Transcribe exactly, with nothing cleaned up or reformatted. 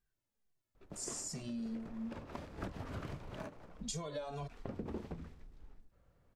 Sim. De olhar no